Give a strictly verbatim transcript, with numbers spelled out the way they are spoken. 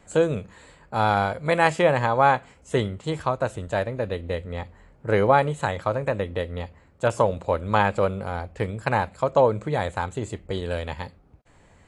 ซึ่งไม่น่าเชื่อนะฮะว่าสิ่งที่เขาตัดสินใจตั้งแต่เด็กๆเนี่ยหรือว่านิสัยเขาตั้งแต่เด็กๆเนี่ยจะส่งผลมาจนถึงขนาดเขาโตเป็นผู้ใหญ่ สามถึงสี่สิบ ปีเลยนะฮะ